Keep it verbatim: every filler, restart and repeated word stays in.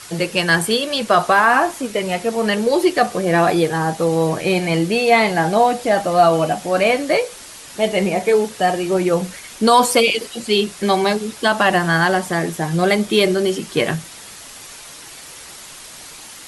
De que nací, mi papá, si tenía que poner música, pues era vallenato en el día, en la noche, a toda hora. Por ende, me tenía que gustar, digo yo. No sé, eso sí, no me gusta para nada la salsa. No la entiendo ni siquiera.